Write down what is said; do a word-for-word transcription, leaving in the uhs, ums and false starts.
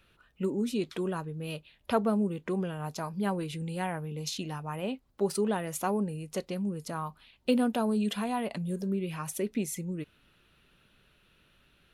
လူဦးရေတိုးလာပေမဲ့ထောက်ပံ့မှုတွေတိုးမလာတာကြောင့်မျှဝေယူနေရတာတွေလည်းရှိလာပါတယ်။ပိုဆိုးလာတဲ့စားဝတ်နေရေးကျက်တဲမှုတွေကြောင့်အိမ်တော်တာဝန်ယူထားရတဲ့အမျိုးသမီးတွေဟာစိတ်ဖိစီးမှုတွေ